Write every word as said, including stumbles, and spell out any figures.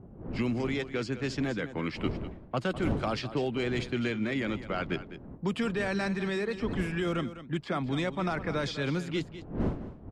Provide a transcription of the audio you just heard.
Cumhuriyet Gazetesi'ne de konuştu. Atatürk karşıtı olduğu eleştirilerine yanıt verdi. Bu tür değerlendirmelere çok üzülüyorum. Lütfen bunu yapan arkadaşlarımız git.